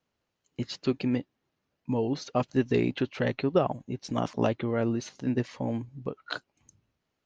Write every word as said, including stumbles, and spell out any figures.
It took me most of the day to track you down. It's not like you are listed in the phone book.